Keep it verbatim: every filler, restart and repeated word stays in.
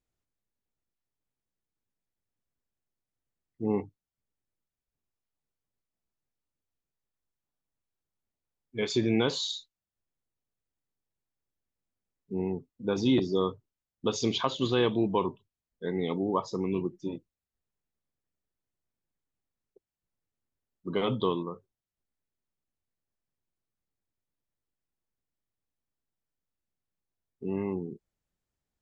مم. يا سيد الناس. مم. لذيذ اه. بس مش حاسه زي ابوه برضه. يعني ابوه احسن منه بكتير. بجد والله. مم.